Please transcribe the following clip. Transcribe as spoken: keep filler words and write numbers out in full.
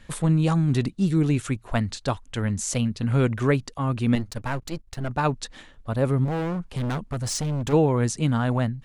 when young did eagerly frequent doctor and saint, and heard great argument about it and about, but evermore came out by the same door as in I went.